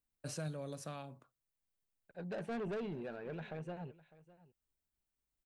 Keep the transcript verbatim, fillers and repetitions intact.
سهل ولا صعب؟ ابدأ سهل زيي، انا جايب لك حاجة سهلة.